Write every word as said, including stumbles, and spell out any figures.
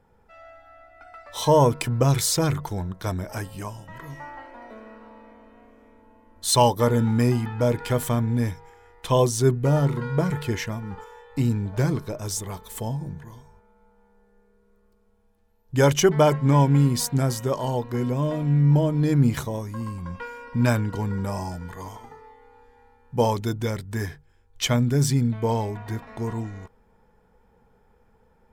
خاک بر سر کن غم ایام را. ساغر می بر کفم نه تا ز بر برکشم این دلق ازرق فام را. گرچه بدنامی است نزد عاقلان، ما نمیخواهیم ننگ و نام را. باده در ده چند از این باده غرور،